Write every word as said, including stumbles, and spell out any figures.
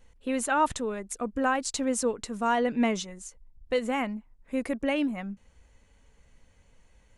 He was afterwards obliged to resort to violent measures, but then, who could blame him?